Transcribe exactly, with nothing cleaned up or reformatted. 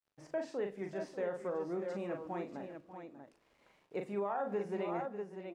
especially if you're just there for a routine appointment. If you are visiting